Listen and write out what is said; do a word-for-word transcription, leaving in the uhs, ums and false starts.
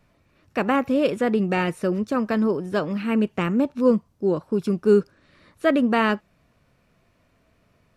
Cả ba thế hệ gia đình bà sống trong căn hộ rộng hai mươi tám mét vuông của khu chung cư. Gia đình bà